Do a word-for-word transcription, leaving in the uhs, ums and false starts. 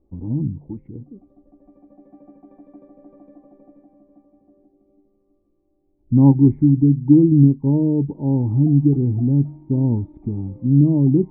رون خوشه؟ ناگشوده گل نقاب آهنگ رحلت ساز کرد. ناله